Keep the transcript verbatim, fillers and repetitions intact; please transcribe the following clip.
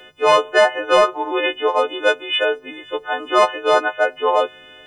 یازده هزار گروه جهادی و بیش از دویست و پنجاه هزار نفر جهاد